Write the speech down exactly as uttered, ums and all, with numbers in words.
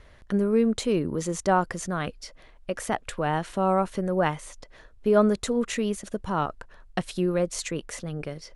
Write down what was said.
and the room too was as dark as night, except where, far off in the west, beyond the tall trees of the park, a few red streaks lingered.